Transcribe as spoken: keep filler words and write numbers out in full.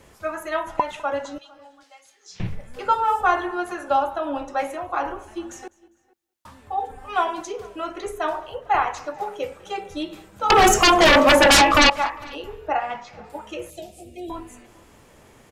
para você não ficar de fora de nenhuma dessas dicas. E como é um quadro que vocês gostam muito, vai ser um quadro fixo com o nome de Nutrição em Prática. Por quê? Porque aqui todo esse conteúdo você vai colocar em prática, porque são conteúdos